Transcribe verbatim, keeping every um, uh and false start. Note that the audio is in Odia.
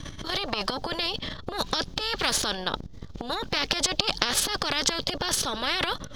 ଡେଲିଭରି ବେଗକୁ ନେଇ ମୁଁ ଅତି ପ୍ରସନ୍ନ। ମୋ ପ୍ୟାକେଜଟି ଆଶା କରାଯାଉଥିବା ସମୟର